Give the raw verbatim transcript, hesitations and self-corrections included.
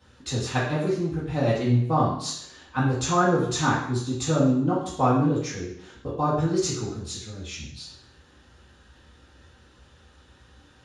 to have everything prepared in advance, and the time of attack was determined not by military but by political considerations.